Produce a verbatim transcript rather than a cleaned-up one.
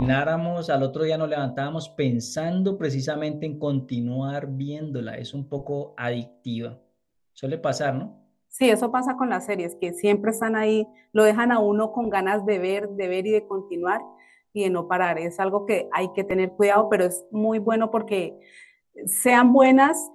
termináramos, al otro día nos levantábamos pensando precisamente en continuar viéndola. Es un poco adictiva. Suele pasar, ¿no? Sí, eso pasa con las series, que siempre están ahí, lo dejan a uno con ganas de ver, de ver y de continuar y de no parar. Es algo que hay que tener cuidado, pero es muy bueno porque sean buenas,